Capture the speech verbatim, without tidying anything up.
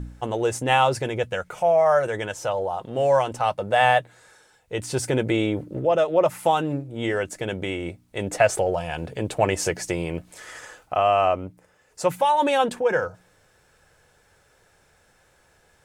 on the list now is going to get their car. They're going to sell a lot more on top of that. It's just going to be, what a what a fun year it's going to be in Tesla land in twenty sixteen. Um, so follow me on Twitter.